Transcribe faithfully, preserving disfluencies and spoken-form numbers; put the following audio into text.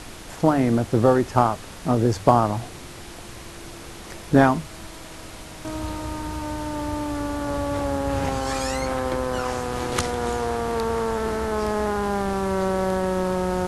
flame at the very top of this bottle. Now,